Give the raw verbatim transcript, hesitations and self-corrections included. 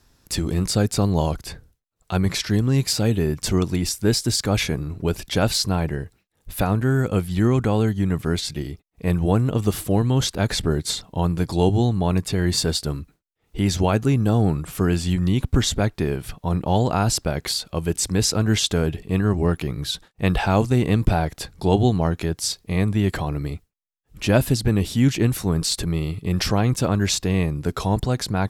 To Insights Unlocked. I'm extremely excited to release this discussion with Jeff Snyder, founder of Eurodollar University and one of the foremost experts on the global monetary system. He's widely known for his unique perspective on all aspects of its misunderstood inner workings and how they impact global markets and the economy. Jeff has been a huge influence to me in trying to understand the complex macro